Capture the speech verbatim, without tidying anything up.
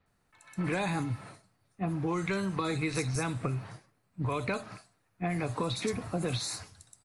Graham, emboldened by his example, got up and accosted others.